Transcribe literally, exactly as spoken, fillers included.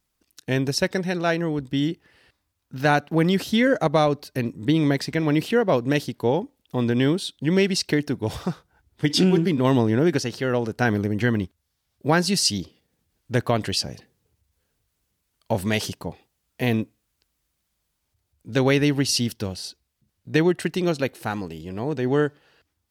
And the second headliner would be that when you hear about, and being Mexican, when you hear about Mexico on the news, you may be scared to go, which mm. would be normal, you know, because I hear it all the time. I live in Germany. Once you see the countryside of Mexico and the way they received us, they were treating us like family, you know, they were